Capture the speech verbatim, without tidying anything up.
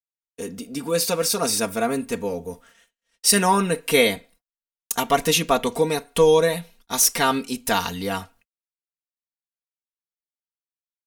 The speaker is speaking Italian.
eh, di, di questa persona si sa veramente poco, se non che ha partecipato come attore a Scam Italia.